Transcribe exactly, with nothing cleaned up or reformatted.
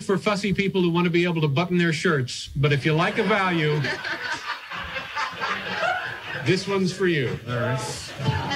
For fussy people who want to be able to button their shirts, but if you like a value, this one's for you. All right.